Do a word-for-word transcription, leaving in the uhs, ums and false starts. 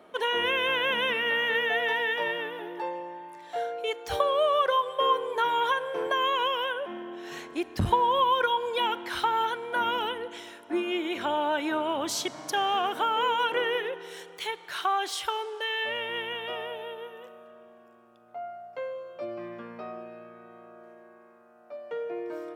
이토록 못난 날, 이토록 약한 날 위하여 십자가를 택하셨네.